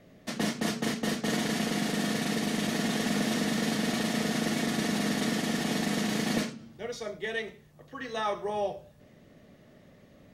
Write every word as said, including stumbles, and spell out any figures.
Notice I'm getting a pretty loud roll